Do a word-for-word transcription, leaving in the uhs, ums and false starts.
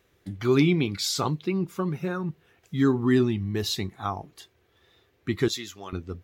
gleaming something from him, you're really missing out, because he's one of the